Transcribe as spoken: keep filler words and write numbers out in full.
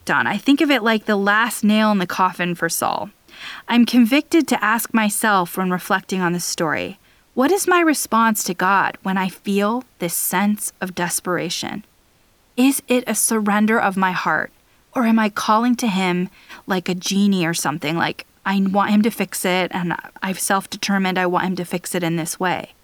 done. I think of it like the last nail in the coffin for Saul. I'm convicted to ask myself when reflecting on this story, what is my response to God when I feel this sense of desperation? Is it a surrender of my heart, or am I calling to him like a genie or something, like I want him to fix it and I've self-determined I want him to fix it in this way?